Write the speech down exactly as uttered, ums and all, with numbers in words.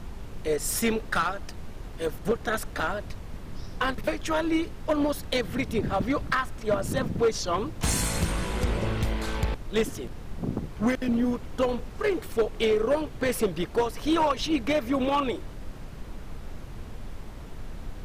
a SIM card, a voter's card, and virtually almost everything. Have you asked yourself question? Listen, when you don't print for a wrong person because he or she gave you money,